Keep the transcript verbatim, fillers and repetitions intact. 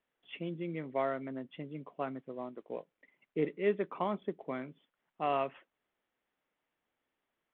changing environment and changing climate around the globe. It is a consequence of